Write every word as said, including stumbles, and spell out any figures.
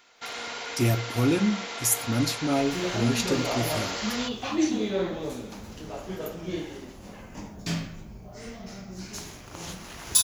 Der Pollen ist manchmal leuchtend gefärbt.